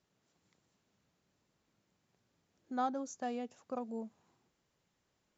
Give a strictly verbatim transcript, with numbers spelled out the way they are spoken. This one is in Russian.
надо устоять в кругу